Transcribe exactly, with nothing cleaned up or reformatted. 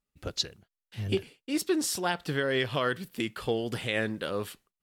he puts in. And he, he's been slapped very hard with the cold hand of